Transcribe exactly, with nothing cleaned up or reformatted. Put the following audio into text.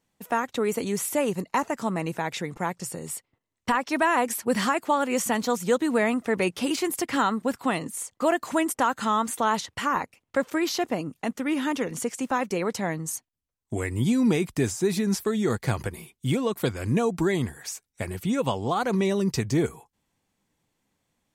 Factories that use safe and ethical manufacturing practices. Pack your bags with high-quality essentials you'll be wearing for vacations to come with Quince. Go to quince.com slash pack for free shipping and three sixty-five day returns. When you make decisions for your company, you look for the no-brainers. And if you have a lot of mailing to do,